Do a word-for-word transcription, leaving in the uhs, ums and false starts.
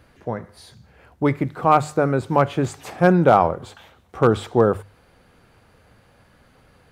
points. We could cost them as much as ten dollars per square foot.